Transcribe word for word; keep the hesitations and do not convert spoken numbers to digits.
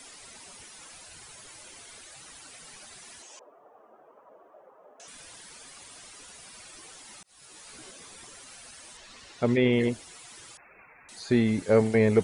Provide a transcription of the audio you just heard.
I mean, see, I mean, the